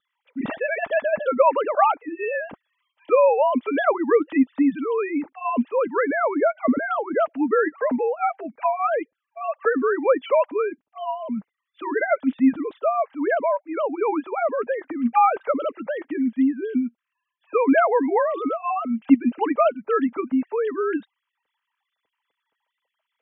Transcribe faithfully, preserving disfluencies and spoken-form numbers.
Oh my God, yeah. So, um, so now we rotate seasonally. Um, so like right now we got coming out, we got blueberry crumble, apple pie, uh, cranberry white chocolate. Um, so we're gonna have some seasonal stuff. So we have our, you know, we always do have our Thanksgiving pies coming up for Thanksgiving season. So now we're more on the, um, keeping twenty-five to thirty cookie flavors.